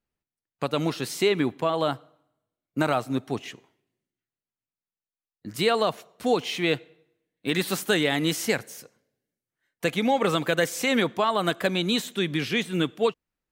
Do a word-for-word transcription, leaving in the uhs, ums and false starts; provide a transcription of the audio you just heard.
потому что семя упало на разную почву. Дело в почве или состоянии сердца. Таким образом, когда семя упало на каменистую и безжизненную почву,